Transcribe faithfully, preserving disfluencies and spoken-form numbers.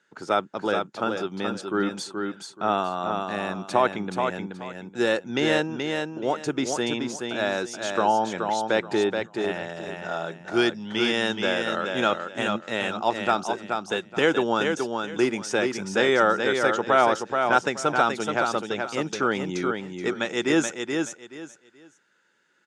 because I've, I've led I've, tons I've led of men's tons groups, of groups um, um, and talking and to talking men, to men that men, men want to be want seen, to be seen as, as strong, strong and respected, respected and uh, good uh, men good that are, you know, are, and, and, and oftentimes, and oftentimes that, that they're the ones, they're the ones leading sex, leading and they are their sexual prowess. And I think sometimes when you have something entering you, it, it is, it is, it is.